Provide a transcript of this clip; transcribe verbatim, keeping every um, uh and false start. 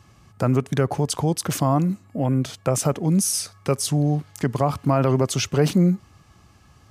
Dann wird wieder kurz, kurz gefahren und das hat uns dazu gebracht, mal darüber zu sprechen,